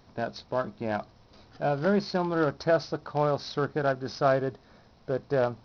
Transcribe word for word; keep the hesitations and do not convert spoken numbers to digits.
that spark gap. Uh, very similar to a Tesla coil circuit, I've decided, but uh,